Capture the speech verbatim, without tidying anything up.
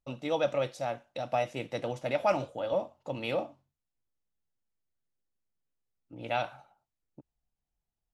contigo voy a aprovechar para decirte, ¿te gustaría jugar un juego conmigo? Mira.